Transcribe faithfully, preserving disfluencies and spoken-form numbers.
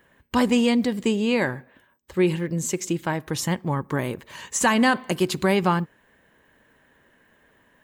By the end of the year, three hundred sixty-five percent more brave. Sign up at get your brave on.